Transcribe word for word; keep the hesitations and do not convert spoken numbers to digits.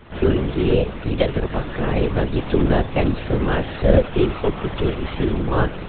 Sunyi tidak terpakai bagi tunggakan semasa execution semua